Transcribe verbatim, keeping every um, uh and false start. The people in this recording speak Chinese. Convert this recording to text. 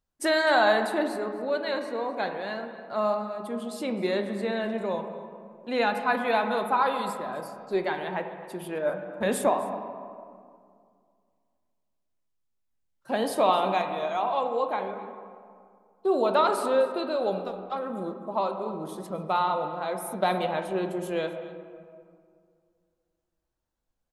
真的确实，不过那个时候感觉，呃，就是性别之间的这种力量差距啊，没有发育起来，所以感觉还就是很爽，很爽的感觉。然后哦我感觉，对我当时，对对，我们当当时五不好就五十乘八，我们还是四百米，还是就是